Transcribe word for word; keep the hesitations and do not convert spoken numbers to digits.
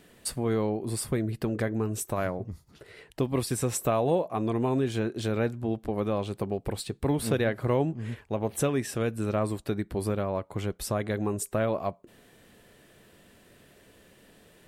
svojou, so svojím hitom Gangnam Style. To proste sa stalo a normálne, že, že Red Bull povedal, že to bol proste prúser jak hrom, mm-hmm. lebo celý svet zrazu vtedy pozeral akože Psy Gangnam Style a